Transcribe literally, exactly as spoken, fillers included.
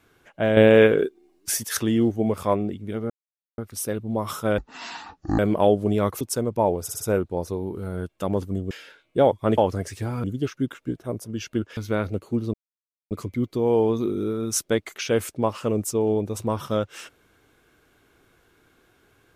Äh, seit klein auf, wo man kann irgendwie etwas selber machen kann. Ähm, auch, wo ich angefangen zusammenbauen, also selber. Also, äh, damals, wo ich, ja, habe ich gebaut, habe ich gesagt, ja, wenn ich Videospiele gespielt habe, zum Beispiel, es wäre noch cool, so ein Computer-Spec-Geschäft machen und so, und das machen.